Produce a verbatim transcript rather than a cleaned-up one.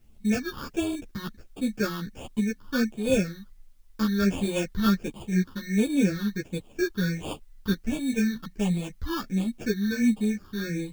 Never stand up to dance in a quadrille unless you are perfectly familiar with the figures, depending upon your partner to lead you through.